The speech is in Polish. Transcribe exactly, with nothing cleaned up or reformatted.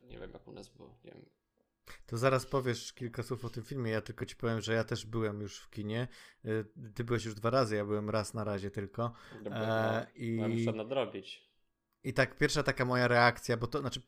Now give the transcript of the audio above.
nie wiem jak u nas było, nie wiem. To zaraz powiesz kilka słów o tym filmie, ja tylko ci powiem, że ja też byłem już w kinie. Ty byłeś już dwa razy, ja byłem raz na razie tylko. Dobra, e, no, i... muszę nadrobić. I tak pierwsza taka moja reakcja, bo to znaczy